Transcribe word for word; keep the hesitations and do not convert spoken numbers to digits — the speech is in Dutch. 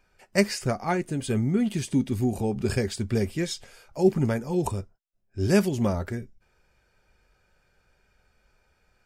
extra items en muntjes toe te voegen op de gekste plekjes opende mijn ogen. Levels maken?